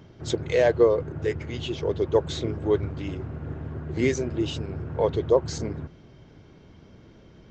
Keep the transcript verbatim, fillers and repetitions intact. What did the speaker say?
Zum Ärger der Griechisch-Orthodoxen wurden die wesentlichen orthodoxen